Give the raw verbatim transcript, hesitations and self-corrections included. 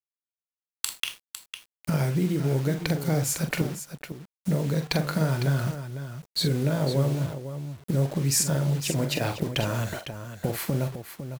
abiri bw'ogattako asatu n'ogattako ana zonna awamu n'okubisaamu kimu kyakutaano ofuna